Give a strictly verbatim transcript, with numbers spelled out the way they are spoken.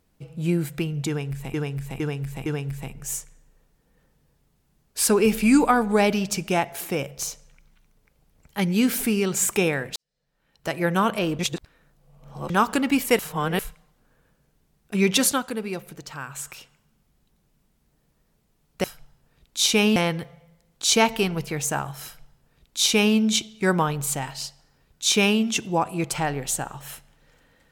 you've been doing things, doing things, doing things, doing things. So if you are ready to get fit and you feel scared that you're not able, you're not going to be fit on it, or you're just not going to be up for the task, then change, then check in with yourself. Change your mindset. Change what you tell yourself.